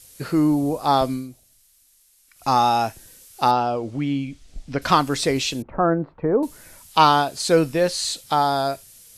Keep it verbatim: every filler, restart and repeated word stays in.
who um, uh, uh, we the conversation turns to. Uh, so this uh,